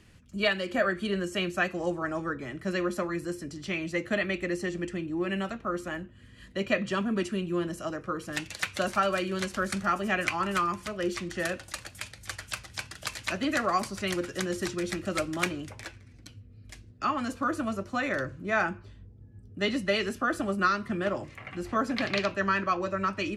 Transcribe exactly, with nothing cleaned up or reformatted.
Yeah, and they kept repeating the same cycle over and over again because they were so resistant to change. They couldn't make a decision between you and another person. They kept jumping between you and this other person. So that's probably why you and this person probably had an on and off relationship. I think they were also staying with, in this situation because of money. Oh, and this person was a player. Yeah. They just, they, this person was non-committal. This person couldn't make up their mind about whether or not they